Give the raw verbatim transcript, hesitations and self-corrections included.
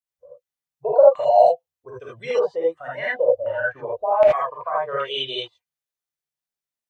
Book a call with the Real Estate Financial Planner to apply our proprietary A D H